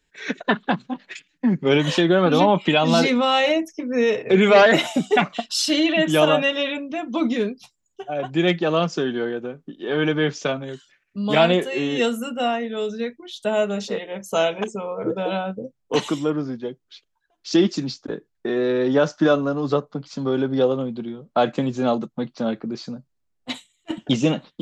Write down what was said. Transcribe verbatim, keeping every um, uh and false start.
Böyle bir şey görmedim ama Ri- planlar Rivayet gibi rivayet şehir yalan. efsanelerinde bugün. Yani direkt yalan söylüyor ya da. Öyle bir efsane yok. Yani Mart ayı e, yazı dahil olacakmış. Daha da şehir efsanesi olurdu herhalde. okullar uzayacakmış. Şey için işte e, yaz planlarını uzatmak için böyle bir yalan uyduruyor. Erken izin aldırtmak için arkadaşına. İzin